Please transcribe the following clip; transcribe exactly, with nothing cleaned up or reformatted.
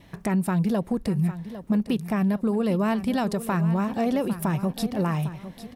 การฟังที่เราพูดถึงมันปิดการรับรู้เลยว่าที่เราจะฟังว่าเอ้ยแล้วอีกฝ่ายเขาคิดอะไร